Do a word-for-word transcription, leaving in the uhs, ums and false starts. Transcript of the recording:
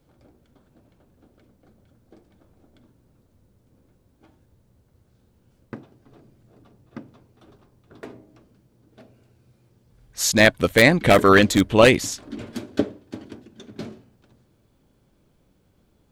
Snap the fan cover into place.